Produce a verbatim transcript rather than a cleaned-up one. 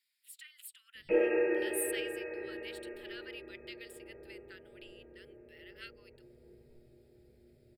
Textile ಸ್ಟೋರಲ್ಲಿ plus size ಇದ್ದು ಅದೆಷ್ಟು ಥರಾವರಿ ಬಟ್ಟೆಗಳು ಸಿಗತ್ವೆ ಅಂತ ನೋಡಿ ನಂಗೆ ಬೆರಗಾಗೋಯ್ತು.